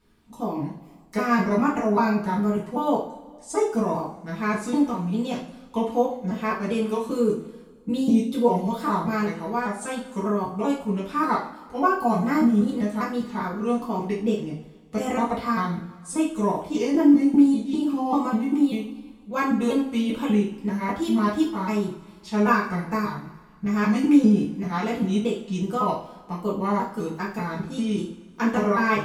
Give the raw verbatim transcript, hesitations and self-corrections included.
ของการระมัดระวังการบริโภคไส้กรอกนะคะซึ่งตอนนี้เนี่ยก็พบนะคะประเด็นก็คือมีจ่วงหัวข่าวมาเลยค่ะว่าไส้กรอกด้อยคุณภาพเพราะว่าก่อนหน้านี้นะคะมีข่าวเรื่องของเด็กๆเนี่ยไปรับประทานไส้กรอกที่เอ๊ะมันไม่มียี่ห้อมันไม่มีวันเดือนปีผลิตนะคะที่มาที่ไปฉลากต่างๆนะคะไม่มีนะคะและทีนี้เด็กกินก็ปรากฏว่าเกิดอาการที่อันตราย